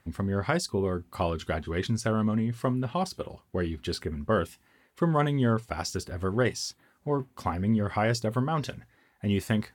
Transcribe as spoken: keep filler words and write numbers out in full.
from your high school or college graduation ceremony, from the hospital where you've just given birth, from running your fastest ever race, or climbing your highest ever mountain, and you think,